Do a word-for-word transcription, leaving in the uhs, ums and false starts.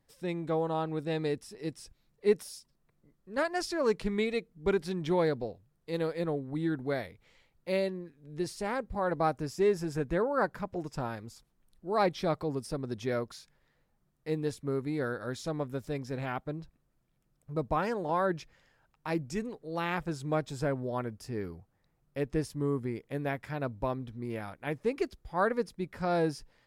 thing going on with him. It's it's it's not necessarily comedic, but it's enjoyable in a in a weird way. And the sad part about this is, is that there were a couple of times where I chuckled at some of the jokes in this movie or, or some of the things that happened. But by and large, I didn't laugh as much as I wanted to at this movie, and that kind of bummed me out. And I think it's part of it's because